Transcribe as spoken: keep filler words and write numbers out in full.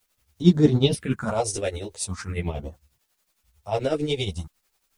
Игорь несколько раз звонил Ксюшиной маме. Она в неведении.